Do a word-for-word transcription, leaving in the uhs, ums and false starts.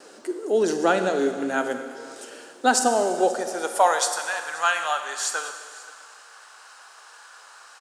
all this rain that we've been having. Last time I was walking through the forest and it had been raining like this, there was